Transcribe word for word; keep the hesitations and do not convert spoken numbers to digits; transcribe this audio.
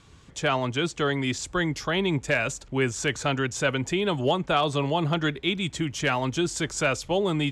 Challenges during the spring training test, with six hundred seventeen of one thousand one hundred eighty-two challenges successful in the